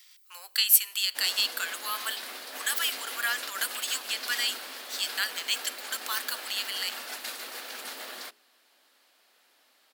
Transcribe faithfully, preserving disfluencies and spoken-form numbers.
மூக்கை சிந்திய கையை கழுவாமல் உணவை ஒருவரால் தொட முடியும் என்பதை என்னால் நினைத்து கூட பார்க்க முடியவில்லை.